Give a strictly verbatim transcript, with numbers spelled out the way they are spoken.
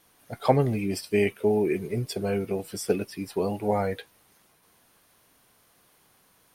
A commonly used vehicle in intermodal facilities worldwide.